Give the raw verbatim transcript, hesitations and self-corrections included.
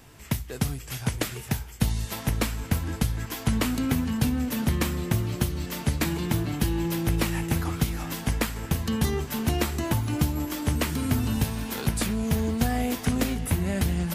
Te doy toda mi vida. Quédate conmigo. Tonight we dance.